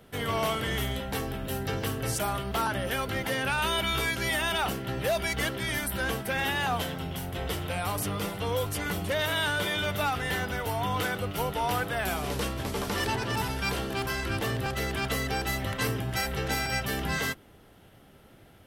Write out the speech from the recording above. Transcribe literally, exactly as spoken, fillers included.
New Orleans. Somebody help me get out of Louisiana. Help me get to Houston town. There are some folks who care a little about me and they won't let the poor boy down.